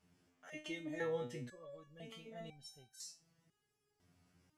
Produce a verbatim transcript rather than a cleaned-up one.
I came here wanting to avoid making any mistakes.